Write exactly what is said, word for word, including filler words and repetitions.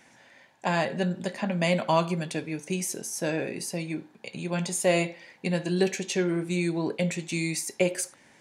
uh, the the kind of main argument of your thesis. So so you you want to say, you know, the literature review will introduce X